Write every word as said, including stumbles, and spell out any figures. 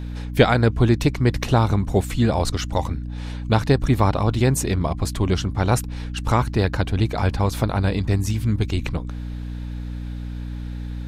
für eine Politik mit klarem Profil ausgesprochen. Nach der Privataudienz im Apostolischen Palast sprach der Katholik Althaus von einer intensiven Begegnung.